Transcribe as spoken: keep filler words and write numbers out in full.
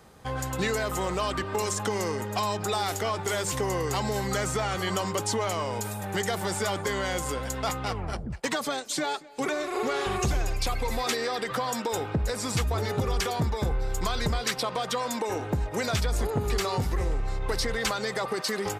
New Heaven, all the postcode, all black, all dress code. I'm on Nezani, number twelve. Me girlfriend say out there as a girlfriend shot, who they went? Chapo money, all the combo. Ezuzu pani puro dumbo. Mali Mali chaba jumbo. Winner just fucking on bro. Kwechiri my nigga kwechiri.